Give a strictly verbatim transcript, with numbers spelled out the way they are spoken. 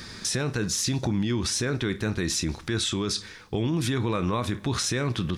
cento e cinco mil cento e oitenta e cinco pessoas, ou um vírgula nove por cento do